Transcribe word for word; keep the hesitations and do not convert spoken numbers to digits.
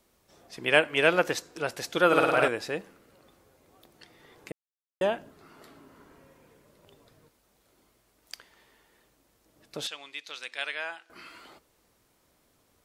Sí, mirad, mirad la tex las texturas de las paredes, ¿eh? Estos segunditos de carga